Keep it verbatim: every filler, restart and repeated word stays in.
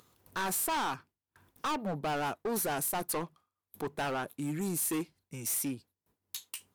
Asaa amụbara ụzọ asatọ pụtara iri ise na isii.